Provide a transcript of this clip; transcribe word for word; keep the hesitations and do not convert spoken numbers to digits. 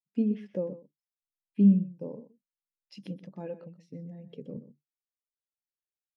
ビーフとビーンとチキンとかあるかもしれないけど、